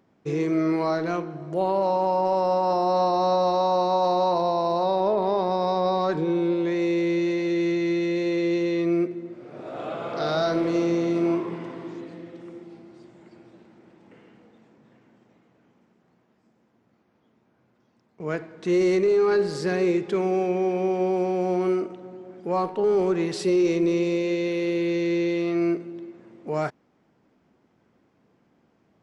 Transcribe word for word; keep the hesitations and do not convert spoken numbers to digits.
ولا الضالين آمين. والتين والزيتون وطور سينين